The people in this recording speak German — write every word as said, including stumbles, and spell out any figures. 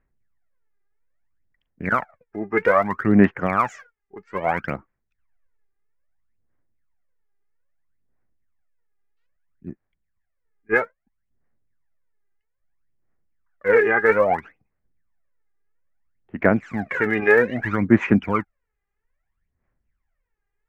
Ja, Bube, Dame, König, Gras und so weiter. Ja, äh, ja genau. Die ganzen Kriminellen irgendwie so ein bisschen toll.